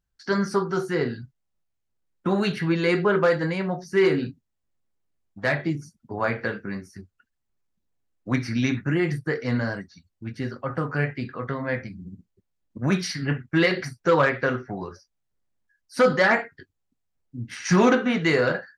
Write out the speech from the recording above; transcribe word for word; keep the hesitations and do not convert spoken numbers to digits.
substance of the cell, to which we label by the name of cell, that is vital principle, which liberates the energy, which is autocratic, automatic, which reflects the vital force. So that should be there.